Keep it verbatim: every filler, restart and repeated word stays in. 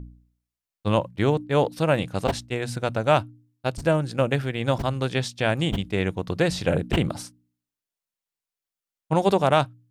その両手を空にかざしている姿が、タッチダウン時のレフェリーのハンドジェスチャーに似ていることで知られています。このことから、